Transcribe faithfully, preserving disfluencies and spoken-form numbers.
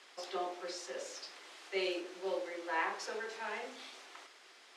don't persist. They will relax over time.